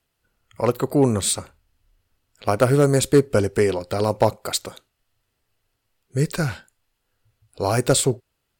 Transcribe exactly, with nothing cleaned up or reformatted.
Oletko kunnossa? Laita hyvä mies pippeli piiloon, täällä on pakkasta. Mitä? Laita su...